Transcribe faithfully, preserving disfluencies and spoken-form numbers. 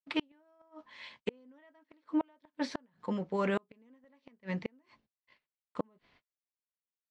que yo eh, no era tan feliz como las otras personas, como por opiniones de la gente, ¿me entiendes? Como